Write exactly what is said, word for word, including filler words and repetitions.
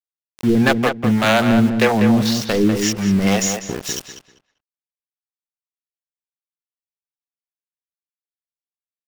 Tiene aproximadamente unos seis meses.